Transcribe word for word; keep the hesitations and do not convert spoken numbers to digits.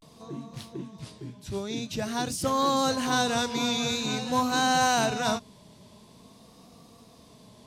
تویی که هر سال حرمی محرم